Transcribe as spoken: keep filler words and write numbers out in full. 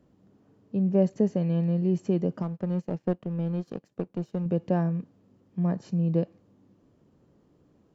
Investors and analysts say the company's effort to manage expectation better are much needed